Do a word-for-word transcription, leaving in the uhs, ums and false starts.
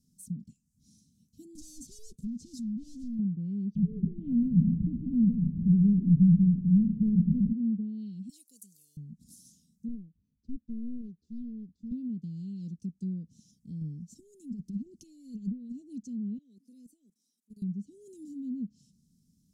있습니다. 현재 새로 동체 준비하고 있는데 힘들면 해드린다. 그리고 이분들 아마추어 해드린다 하셨거든요. 어, 저도 주, 주말마다 이렇게 또 어, 성우님과 또 함께 라디오 하고 있잖아요. 그래서 이제 성우님 하면은